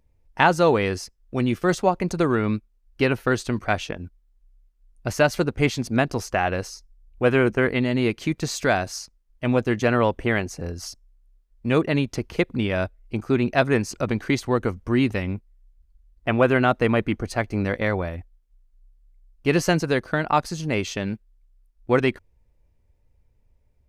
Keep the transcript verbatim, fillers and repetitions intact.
As always, when you first walk into the room, get a first impression. Assess for the patient's mental status, whether they're in any acute distress, and what their general appearance is. Note any tachypnea, including evidence of increased work of breathing, and whether or not they might be protecting their airway. Get a sense of their current oxygenation. What are they